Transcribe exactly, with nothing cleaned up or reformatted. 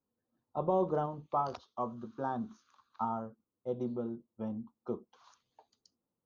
Above-ground parts of the plants are edible when cooked.